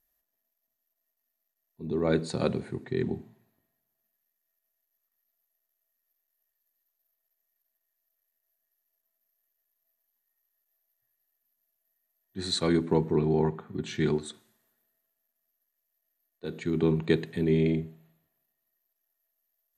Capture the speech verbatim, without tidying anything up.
on the right side of your cable. This is how you properly work with shields, that you don't get any